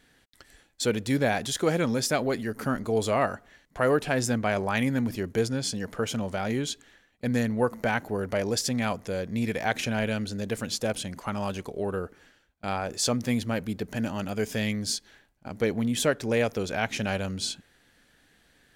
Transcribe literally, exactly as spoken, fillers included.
So to do that, just go ahead and list out what your current goals are. Prioritize them by aligning them with your business and your personal values, and then work backward by listing out the needed action items and the different steps in chronological order. Uh, some things might be dependent on other things, uh, but when you start to lay out those action items,